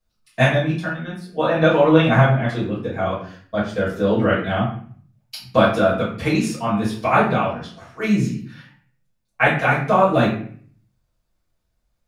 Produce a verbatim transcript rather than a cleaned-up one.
M M E tournaments will end up overlaying. I haven't actually looked at how much they're filled right now, but uh, the pace on this five dollar is crazy. I I thought like